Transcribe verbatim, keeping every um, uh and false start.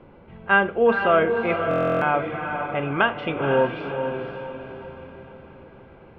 And also, if we have any matching orbs,